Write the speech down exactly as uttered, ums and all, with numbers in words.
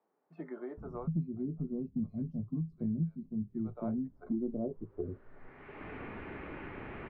Solche Geräte sollten Geräte sollten einfach nicht von Menschenfunktionen über dreißig Volt.